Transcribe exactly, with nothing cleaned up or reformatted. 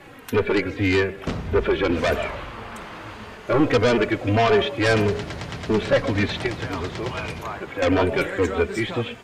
Na freguesia da Feijão de Baixo. A única banda que comemora este ano um século de existência das ações, a Filarmónica dos Artistas,